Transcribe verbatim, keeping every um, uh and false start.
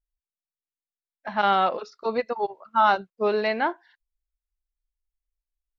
हाँ उसको भी धो, हाँ धुल लेना।